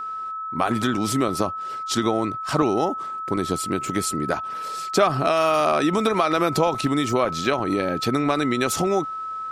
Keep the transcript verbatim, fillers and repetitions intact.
많이들 웃으면서 즐거운 하루 보내셨으면 좋겠습니다. 자, 아, 이분들 만나면 더 기분이 좋아지죠. 예, 재능 많은 미녀 성우